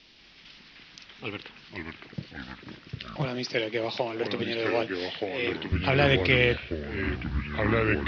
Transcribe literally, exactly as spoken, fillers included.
Alberto. Alberto. Alberto. Hola, mister, aquí abajo, Alberto Piñero de Igual. Eh, habla de que... Eh, habla de